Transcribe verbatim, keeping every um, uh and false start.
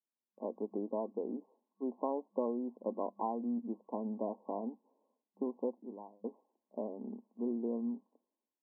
At the database, we found stories about Ali Iskandar Khan, Joseph Elias, and William